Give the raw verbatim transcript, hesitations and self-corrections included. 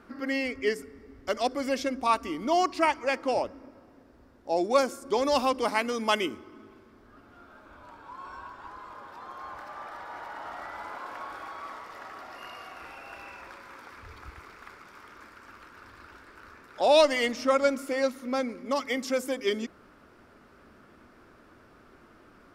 company is an opposition party, no track record, or worse, don't know how to handle money. Or the insurance salesman not interested in you.